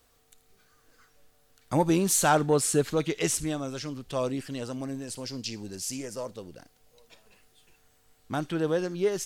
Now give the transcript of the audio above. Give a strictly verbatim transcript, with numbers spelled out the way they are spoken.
اما به این سرباز صفرا که اسمی هم ازشون تو تاریخ نیست، اصلا ما نمیدونیم اسمشون چی بوده، سی هزار تا بودن. من تو روایتم یه